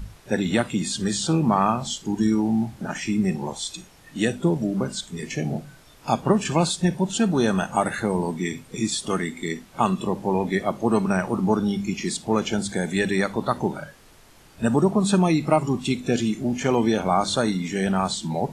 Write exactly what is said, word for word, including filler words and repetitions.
Tedy jaký smysl má studium naší minulosti? Je to vůbec k něčemu? A proč vlastně potřebujeme archeology, historiky, antropology a podobné odborníky či společenské vědy jako takové? Nebo dokonce mají pravdu ti, kteří účelově hlásají, že je nás moc